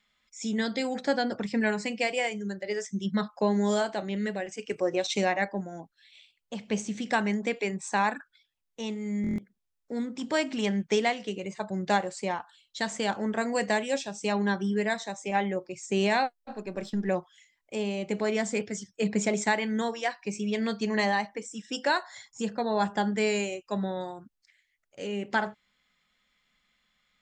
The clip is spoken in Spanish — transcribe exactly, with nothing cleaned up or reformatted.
Si no te gusta tanto, por ejemplo, no sé en qué área de indumentaria te sentís más cómoda, también me parece que podrías llegar a como específicamente pensar en un tipo de clientela al que querés apuntar, o sea, ya sea un rango etario, ya sea una vibra, ya sea lo que sea, porque por ejemplo, eh, te podrías espe- especializar en novias que si bien no tiene una edad específica, sí es como bastante como eh,